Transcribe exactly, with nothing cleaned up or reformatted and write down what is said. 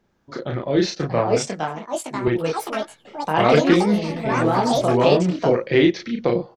An oyster bar, oyster bar with, with parking, parking and one for, one for eight people.